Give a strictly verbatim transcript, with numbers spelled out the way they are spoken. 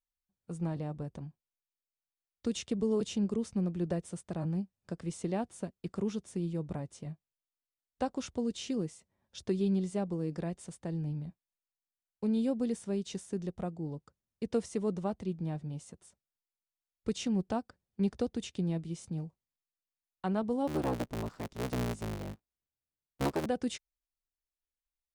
знали об этом. Тучке было очень грустно наблюдать со стороны, как веселятся и кружатся ее братья. Так уж получилось, что ей нельзя было играть с остальными. У нее были свои часы для прогулок, и то всего два-три дня в месяц. Почему так, никто Тучке не объяснил. Она была бы рада помахать людям на земле. Но когда Тучка